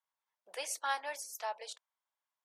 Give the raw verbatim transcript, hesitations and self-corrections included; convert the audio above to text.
These spanners established